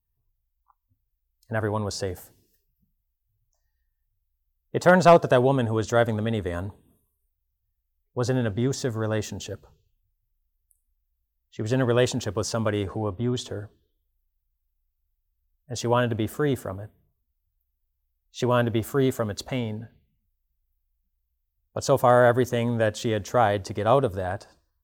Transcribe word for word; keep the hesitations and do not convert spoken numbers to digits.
And everyone was safe. It turns out that that woman who was driving the minivan was in an abusive relationship. She was in a relationship with somebody who abused her, and she wanted to be free from it. She wanted to be free from its pain. But so far, everything that she had tried to get out of that